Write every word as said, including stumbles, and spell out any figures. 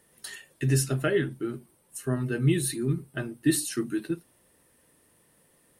It is available from the museum and distributed